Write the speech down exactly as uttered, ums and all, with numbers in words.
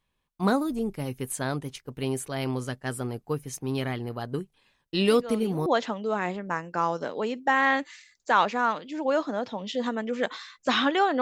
Молоденькая официанточка принесла ему заказанный кофе с минеральной водой, 这 лед 个 и 灵 лимон. 活程度还是蛮高的。我一般早上就是我有很多同事，他们就是早上六点钟